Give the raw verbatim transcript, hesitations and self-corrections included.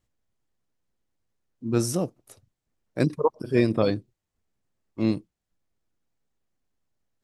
بالظبط. انت رحت فين طيب؟ امم.